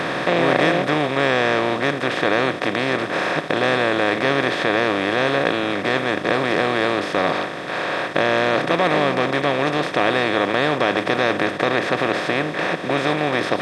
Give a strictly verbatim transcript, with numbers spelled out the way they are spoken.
وجده ما وجده الشرقاوي الكبير، لا لا لا جابر الشرقاوي، لا لا الجامد قوي قوي قوي الصراحة. آه طبعا هو بيبقى مولود وسط عائلة إجرامية، وبعد كده بيضطر يسافر الصين. جوز أمه بيسافر